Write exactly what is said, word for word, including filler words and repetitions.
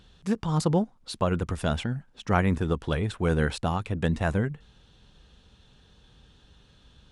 "Is it possible?" sputtered the professor, striding to the place where their stock had been tethered.